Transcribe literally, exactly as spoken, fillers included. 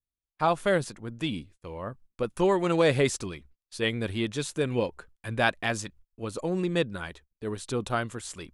How fares it with thee, Thor?" But Thor went away hastily, saying that he had just then woke, and that as it was only midnight, there was still time for sleep.